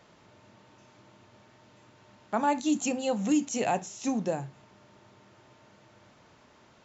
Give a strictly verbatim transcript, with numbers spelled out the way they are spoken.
помогите мне выйти отсюда